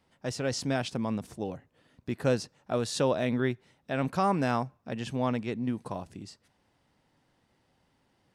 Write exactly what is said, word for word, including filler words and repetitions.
I said I smashed them on the floor because I was so angry. And I'm calm now. I just want to get new coffees.